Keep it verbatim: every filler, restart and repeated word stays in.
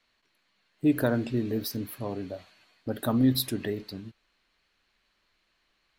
He currently lives in Florida, but commutes to Dayton.